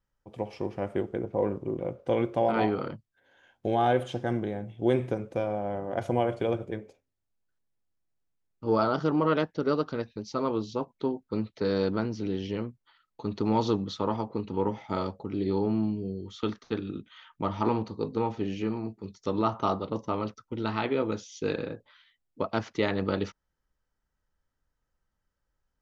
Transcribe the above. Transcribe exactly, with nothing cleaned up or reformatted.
ما تروحش ومش عارف ايه وكده، فاضطريت طبعا اقعد. ايوه ايوه. وما عرفتش اكمل يعني. وانت انت اخر مره لعبت رياضه كانت امتى؟ هو انا اخر مره لعبت رياضه كانت من سنه بالظبط، وكنت آه، بنزل الجيم. كنت مواظب بصراحه، كنت بروح آه، كل يوم، ووصلت لمرحله متقدمه في الجيم، وكنت طلعت عضلات وعملت كل حاجه، بس آه، وقفت يعني بقى.